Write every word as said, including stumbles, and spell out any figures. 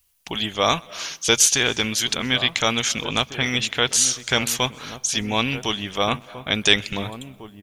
Bolívar setzte er dem südamerikanischen Unabhängigkeitskämpfer Simón Bolívar ein Denkmal.